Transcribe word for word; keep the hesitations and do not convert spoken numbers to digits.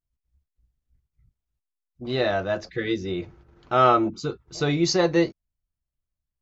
Yeah, that's crazy. Um, so so you said that